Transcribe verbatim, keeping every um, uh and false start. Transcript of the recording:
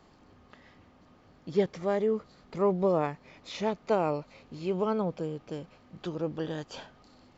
Я творю труба шатал ебанутая ты дура блядь